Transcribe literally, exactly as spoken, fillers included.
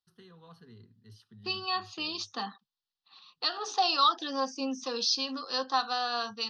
Gostei, eu gosto de, desse tipo de Sim, de série. assista. Eu não sei outros assim do seu estilo. Eu tava vendo